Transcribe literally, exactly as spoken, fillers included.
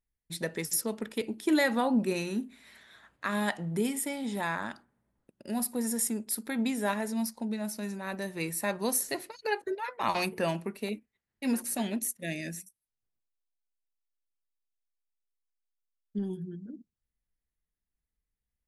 da pessoa, porque o que leva alguém a desejar umas coisas assim super bizarras, umas combinações nada a ver, sabe? Você foi uma grávida normal, então, porque tem umas que são muito estranhas. Uhum.